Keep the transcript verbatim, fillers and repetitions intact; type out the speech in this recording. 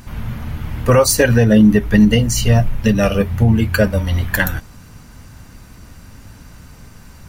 Prócer de la Independencia de la República Dominicana.